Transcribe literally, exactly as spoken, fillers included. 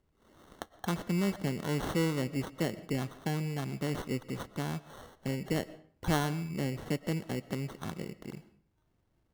Customers can also register their phone numbers with the store and get prompt when certain items are ready.